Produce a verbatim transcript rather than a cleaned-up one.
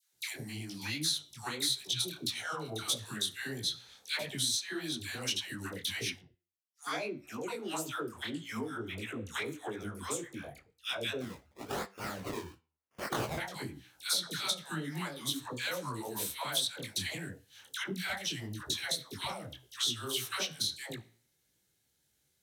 It means leaks, breaks, and just a terrible customer experience that can do serious damage to your reputation. Right? Nobody wants their Greek yogurt making a break for it in their grocery bag. I bet though. Exactly. As a customer, you might lose forever over a five-cent container. Good packaging protects the product, preserves freshness, and